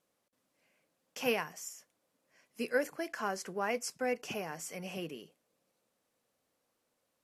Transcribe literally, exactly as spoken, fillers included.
Chaos. The earthquake caused widespread chaos in Haiti.